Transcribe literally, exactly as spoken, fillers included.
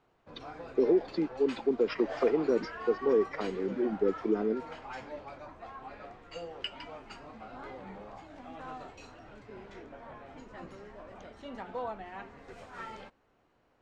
Der Hochzieht und Runterschluck verhindert, dass neue Keime in die Umwelt gelangen.